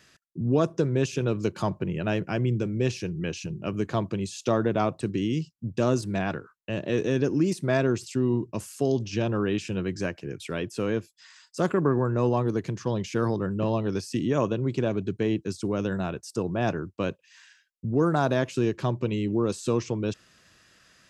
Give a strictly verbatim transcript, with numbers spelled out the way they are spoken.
what the mission of the company, and I, I mean the mission mission of the company started out to be, does matter. It, it at least matters through a full generation of executives, right? So if Zuckerberg were no longer the controlling shareholder, no longer the C E O, then we could have a debate as to whether or not it still mattered. But we're not actually a company, we're a social mission